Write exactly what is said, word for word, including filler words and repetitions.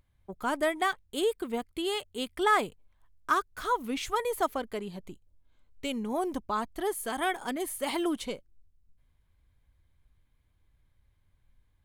નૌકાદળના એક વ્યક્તિએ એકલાએ આખા વિશ્વની સફર કરી હતી. તે નોંધપાત્ર, સરળ અને સહેલું છે!